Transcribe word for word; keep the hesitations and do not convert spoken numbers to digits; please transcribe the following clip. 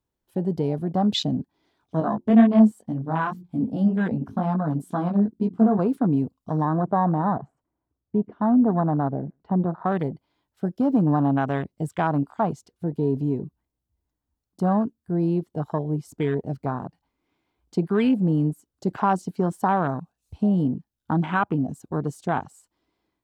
for the day of redemption. Let all bitterness and wrath and anger and clamor and slander be put away from you, along with all malice. Be kind to one another, tender-hearted, forgiving one another as God in Christ forgave you. Don't grieve the Holy Spirit of God. To grieve means to cause to feel sorrow, pain, unhappiness, or distress.